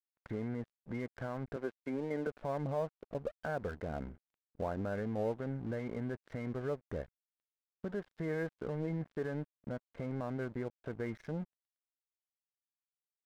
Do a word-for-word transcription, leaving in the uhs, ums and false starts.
Jim is the account of a scene in the farmhouse of Abergann, while Mary Morgan lay in the chamber of death, with a series of incidents that came under the observation